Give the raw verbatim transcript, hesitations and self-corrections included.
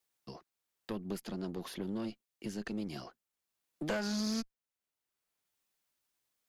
Тот быстро набух слюной и закаменел. «Да ж...»